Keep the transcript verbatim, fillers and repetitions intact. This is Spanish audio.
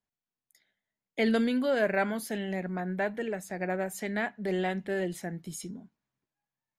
El Domingo de Ramos en la Hermandad de la Sagrada Cena delante del Santísimo.